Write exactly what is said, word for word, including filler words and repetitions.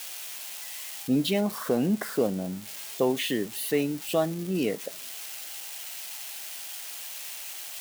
民间很可能都是非专业的。